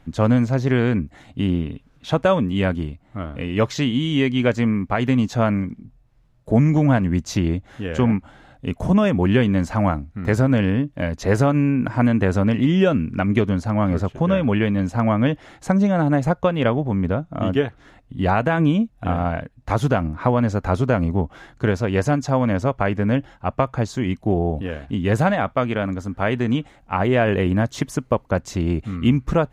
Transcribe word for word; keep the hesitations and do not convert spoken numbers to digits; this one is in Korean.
저는 사실은 이 셧다운 이야기 네. 역시 이 얘기가 지금 바이든이 처한 곤궁한 위치 예. 좀 이 코너에 몰려 있는 상황, 음. 대선을 재선하는 대선을 일 년 남겨둔 상황에서 그렇지, 코너에 네. 몰려 있는 상황을 상징하는 하나의 사건이라고 봅니다. 이게 야당이 네. 아, 다수당 하원에서 다수당이고 그래서 예산 차원에서 바이든을 압박할 수 있고 예. 이 예산의 압박이라는 것은 바이든이 아이알에이나 칩스법 같이 음. 인프라